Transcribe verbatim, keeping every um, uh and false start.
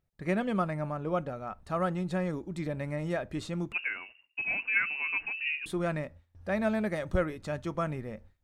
တကယ်တော့မြန်မာနိုင်ငံမှာလိုအပ်တာကထာဝရငြိမ်းချမ်းရေးကိုဥတီတဲ့နိုင်ငံရေးအဖြစ်ရှင်းမှုဆိုရနဲ့တိုင်းနယ်လက်နက်ကိုင်အဖွဲ့တွေအကြားကြိုးပမ်းနေတဲ့